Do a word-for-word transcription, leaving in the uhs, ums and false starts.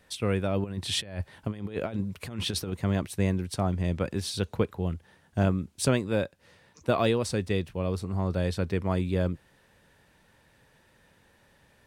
story that I wanted to share. I mean, we, I'm conscious that we're coming up to the end of time here, but this is a quick one. Um, something that that I also did while I was on holiday is I did my um,